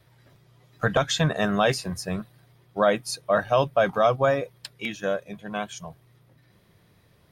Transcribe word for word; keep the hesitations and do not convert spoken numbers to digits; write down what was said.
Production and licensing rights are held by Broadway Asia International.